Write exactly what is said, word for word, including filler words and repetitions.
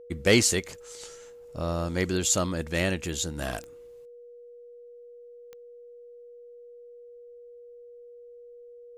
basic, uh, maybe there's some advantages in that.